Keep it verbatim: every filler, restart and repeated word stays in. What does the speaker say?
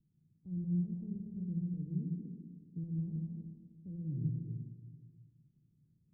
El malalt que no està ben segur, la mort se l'endú.